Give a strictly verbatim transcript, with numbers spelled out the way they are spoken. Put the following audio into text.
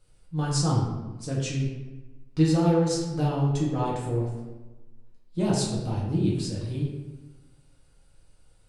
My son, said she, desirest thou to ride forth? Yes, with thy leave, said he.